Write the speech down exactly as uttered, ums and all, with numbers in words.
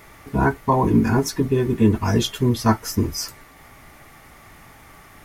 Bergbau im Erzgebirge den Reichtum Sachsens.